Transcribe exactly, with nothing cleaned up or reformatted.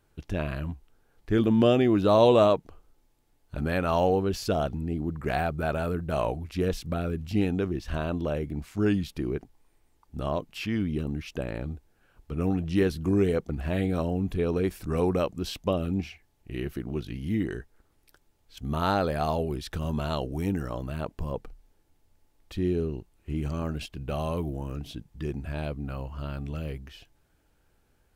the time, till the money was all up, and then all of a sudden he would grab that other dog just by the gin of his hind leg and freeze to it. Not chew, you understand, but only just grip and hang on till they throwed up the sponge, if it was a year. Smiley always come out winner on that pup, till he harnessed a dog once that didn't have no hind legs.